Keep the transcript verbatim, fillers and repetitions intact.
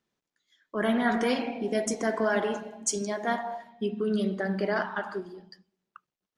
Orain arte idatzitakoari txinatar ipuinen tankera hartu diot.